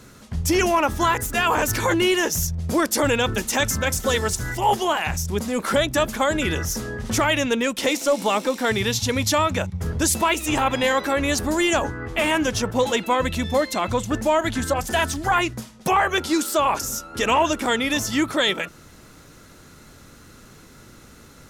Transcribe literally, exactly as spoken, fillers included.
Tijuana Flats now has carnitas! We're turning up the Tex-Mex flavors full blast with new cranked-up carnitas. Try it in the new Queso Blanco Carnitas Chimichanga, the Spicy Habanero Carnitas Burrito, and the Chipotle Barbecue Pork Tacos with barbecue sauce. That's right! Barbecue sauce! Get all the carnitas you crave it.